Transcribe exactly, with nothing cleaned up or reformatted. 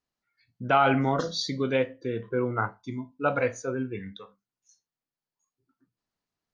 Dalmor si godette per un attimo la brezza del vento.